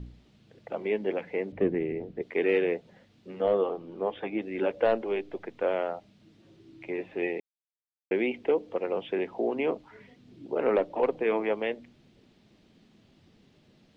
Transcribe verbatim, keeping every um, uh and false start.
también de la gente de, de querer no no seguir dilatando esto que está que es eh, previsto para el once de junio. Bueno, la Corte obviamente